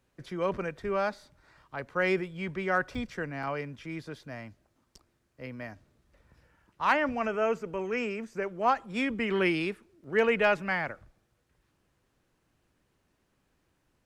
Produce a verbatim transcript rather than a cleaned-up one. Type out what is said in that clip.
that you open it to us. I pray that you be our teacher now in Jesus' name. Amen. I am one of those that believes that what you believe really does matter.